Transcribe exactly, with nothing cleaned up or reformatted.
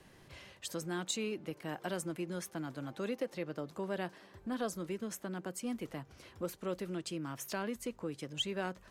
Што значи дека разновидноста на донаторите треба да одговара на разновидноста на пациентите. Во спротивно ќе има австралици кои ќе доживеат